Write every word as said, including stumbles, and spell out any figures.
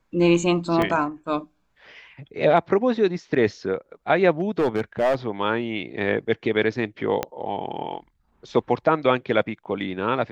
Ne risentono Sì. tanto. E a proposito di stress, hai avuto per caso mai, eh, perché per esempio ho- sto portando anche la piccolina, la